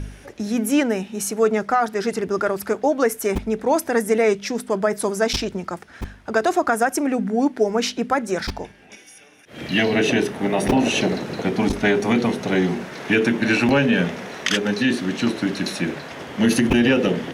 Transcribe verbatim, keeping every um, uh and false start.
Едины. И сегодня каждый житель Белгородской области не просто разделяет чувства бойцов-защитников, а готов оказать им любую помощь и поддержку. Я обращаюсь к военнослужащим, которые стоят в этом строю. И это переживание, я надеюсь, вы чувствуете все. Мы всегда рядом.